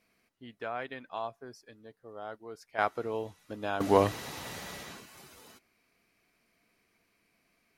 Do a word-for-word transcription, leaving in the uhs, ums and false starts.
He died in office in Nicaragua's capital, Managua.